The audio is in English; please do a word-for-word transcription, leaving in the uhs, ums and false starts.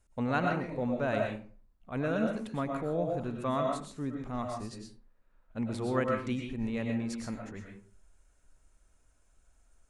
On landing at Bombay, I learned that my corps had advanced through the passes and was already deep in the enemy's country.